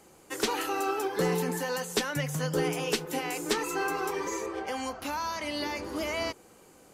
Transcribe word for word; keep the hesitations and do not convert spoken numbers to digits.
Laugh until our stomachs look like eight-pack muscles, and we'll party like we're